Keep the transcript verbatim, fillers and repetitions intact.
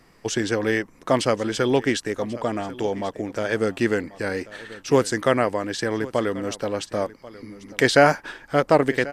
Osin se oli kansainvälisen logistiikan mukanaan tuomaa, kun tämä Ever Given jäi Suezin kanavaan, niin siellä oli paljon myös tällaista kesätarviketta.